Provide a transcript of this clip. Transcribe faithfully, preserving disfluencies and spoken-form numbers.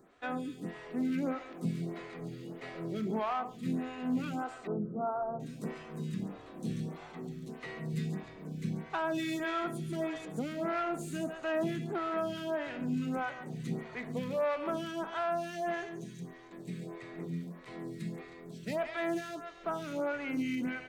And watching my survive. I used to girls that they crying right before my eyes. Stepping up a leader,